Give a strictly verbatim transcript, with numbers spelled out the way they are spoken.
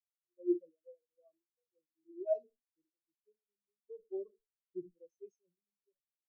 por sus procesos limpios